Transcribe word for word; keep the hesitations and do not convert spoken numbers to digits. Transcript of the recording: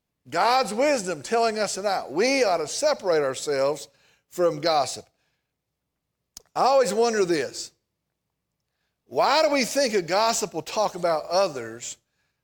God's wisdom telling us tonight, we ought to separate ourselves from gossip. I always wonder this. Why do we think a gossip will talk about others,